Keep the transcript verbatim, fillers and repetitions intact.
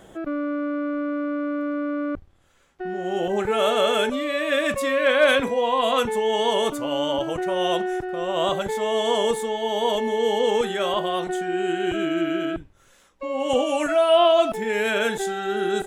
牧人夜间唤作草场，看守所牧羊群。忽然天使